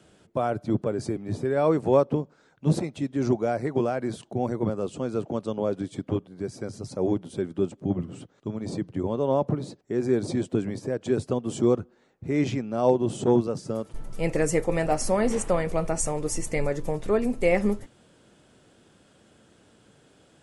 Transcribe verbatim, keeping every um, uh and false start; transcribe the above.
Parte o parecer ministerial e voto no sentido de julgar regulares com recomendações as contas anuais do Instituto de Assistência à Saúde dos Servidores Públicos do município de Rondonópolis, exercício dois mil e sete, gestão do senhor Reginaldo Souza Santos. Entre as recomendações estão a implantação do sistema de controle interno